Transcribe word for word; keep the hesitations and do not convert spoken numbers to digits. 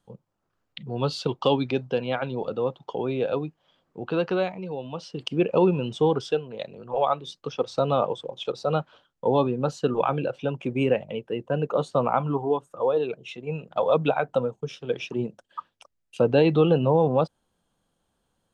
ممثل قوي جدا يعني، وادواته قويه قوي. وكده كده يعني هو ممثل كبير قوي من صغر سنه، يعني من هو عنده ستاشر سنه او سبعتاشر سنه هو بيمثل وعامل افلام كبيره. يعني تايتانيك اصلا عامله هو في اوائل العشرين او قبل حتى ما يخش العشرين، فده يدل ان هو ممثل.